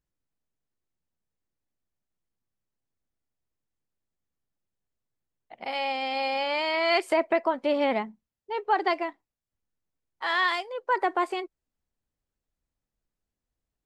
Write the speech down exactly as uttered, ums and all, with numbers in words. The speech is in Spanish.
Eh, césped con tijera. No importa acá. Ay, no importa, paciente.